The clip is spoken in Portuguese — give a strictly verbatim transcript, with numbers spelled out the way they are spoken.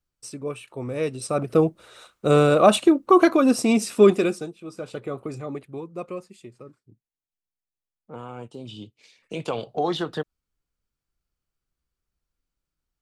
se gosta de comédia, sabe? Então, ah, eu acho que qualquer coisa assim, se for interessante, se você achar que é uma coisa realmente boa, dá pra eu assistir, sabe? Ah, entendi. Então, hoje eu